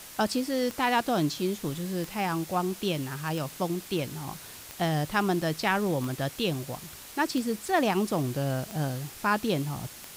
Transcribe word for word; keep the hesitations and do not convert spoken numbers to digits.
呃，其实大家都很清楚，就是太阳光电啊，还有风电哦，呃，他们的加入我们的电网。那其实这两种的呃发电哈、哦，